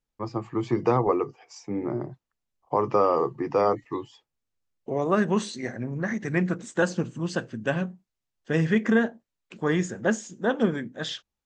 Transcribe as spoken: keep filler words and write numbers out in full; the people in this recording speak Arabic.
مثلا فلوسي في دهب، ولا بتحس ان الحوار ده بيضيع الفلوس؟ والله بص، يعني من ناحيه ان انت تستثمر فلوسك في الذهب، فهي فكره كويسه، بس ده ما بيبقاش